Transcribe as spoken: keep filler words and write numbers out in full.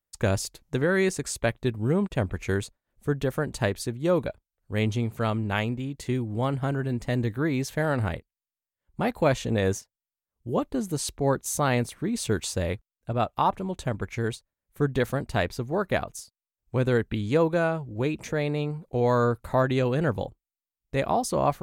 discussed the various expected room temperatures for different types of yoga, ranging from ninety to one hundred ten degrees Fahrenheit. My question is, what does the sports science research say about optimal temperatures for different types of workouts, whether it be yoga, weight training, or cardio interval? They also offer